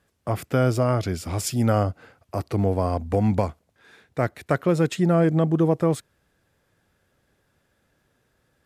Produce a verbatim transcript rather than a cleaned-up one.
a v té záři zhasíná atomová bomba. Tak takhle začíná jedna budovatelská